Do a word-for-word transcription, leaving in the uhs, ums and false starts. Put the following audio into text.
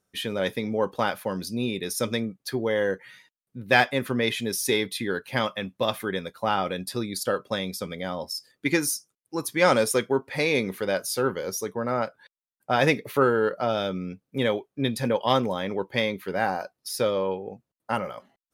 that I think more platforms need is something to where that information is saved to your account and buffered in the cloud until you start playing something else. Because let's be honest, like, we're paying for that service. Like, we're not, uh, I think for, um, you know, Nintendo Online, we're paying for that. So I don't know.